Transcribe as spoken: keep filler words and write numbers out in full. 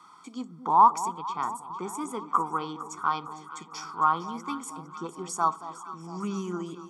to give boxing a chance. This is a great time to try new things and get yourself really